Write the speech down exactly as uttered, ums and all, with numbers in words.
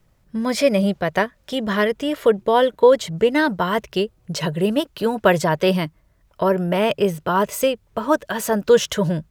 मुझे नहीं पता कि भारतीय फुटबॉल कोच बिना बात के झगड़े में क्यों पड़ जाते हैं और मैं इस बात से बहुत असंतुष्ट हूँ।